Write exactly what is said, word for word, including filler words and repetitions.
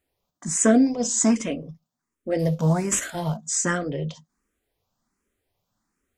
The sun was setting when the boy's heart sounded.